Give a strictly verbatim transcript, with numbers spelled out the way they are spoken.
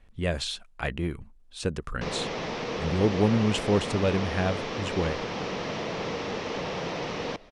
"Yes, I do," said the prince, and the old woman was forced to let him have his way.